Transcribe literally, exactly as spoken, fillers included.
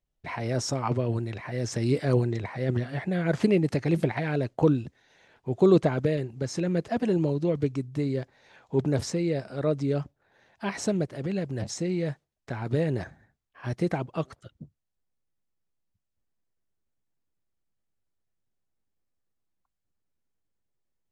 الحياة صعبة، وإن الحياة سيئة، وإن الحياة مش... إحنا عارفين إن تكاليف الحياة على الكل وكله تعبان. بس لما تقابل الموضوع بجدية وبنفسية راضية، أحسن ما تقابلها بنفسية تعبانة، هتتعب أكتر.